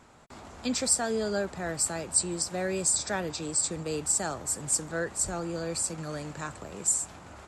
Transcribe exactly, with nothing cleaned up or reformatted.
Intracellular parasites use various strategies to invade cells and subvert cellular signaling pathways.